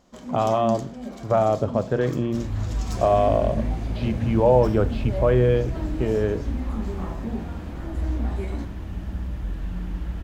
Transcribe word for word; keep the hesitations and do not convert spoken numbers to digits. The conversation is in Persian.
و به خاطر این جی پی یو یا چیپ های که